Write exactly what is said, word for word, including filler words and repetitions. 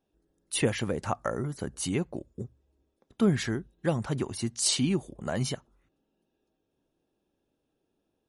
却是为他儿子解蛊，顿时让他有些骑虎难下。